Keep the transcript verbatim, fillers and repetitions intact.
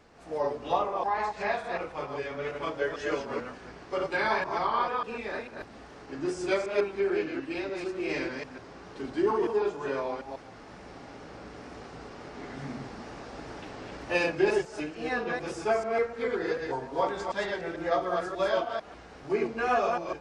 For the blood of Christ has been upon them and upon their children. But now God again, in this seven-year period, begins again to deal with Israel. And this is the end of the seven-year period, or what is taken and the other is left. We know